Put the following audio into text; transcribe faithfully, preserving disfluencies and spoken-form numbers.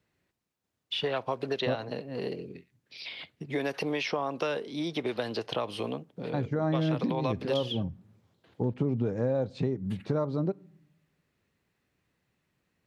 şey yapabilir yani. E, yönetimi şu anda iyi gibi bence Trabzon'un. E, Ha, şu an yönetim başarılı iyi. olabilir. Trabzon oturdu. Eğer şey Trabzon'da